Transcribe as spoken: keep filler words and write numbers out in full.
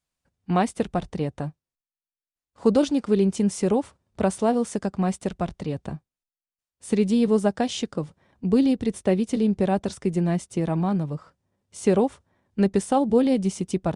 Мастер портрета. Художник Валентин Серов прославился как мастер портрета. Среди его заказчиков были и представители императорской династии Романовых. Серов написал более десяти портретов.